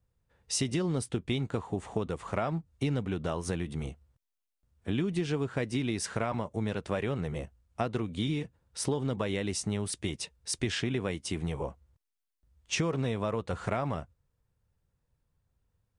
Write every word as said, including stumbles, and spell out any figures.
Сидел на ступеньках у входа в храм и наблюдал за людьми. Люди же выходили из храма умиротворенными, а другие, словно боялись не успеть, спешили войти в него. Черные ворота храма